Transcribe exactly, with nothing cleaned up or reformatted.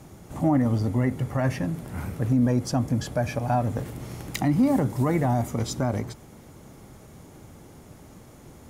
point, it was the Great Depression, but he made something special out of it. And he had a great eye for aesthetics.